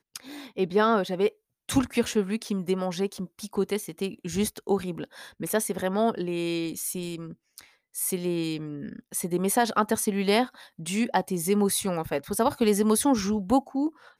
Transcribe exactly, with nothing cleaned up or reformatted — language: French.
Et bien, heu, j'avais tout le cuir chevelu qui me démangeait, qui me picotait, c'était juste horrible. Mais ça, c'est vraiment les c'est, mmh, c'est les, mmh, c'est des messages intercellulaires dus à tes émotions, en fait. Faut savoir que les émotions jouent beaucoup